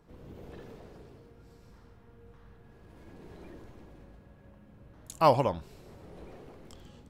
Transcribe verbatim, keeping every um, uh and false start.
Oh, hold on.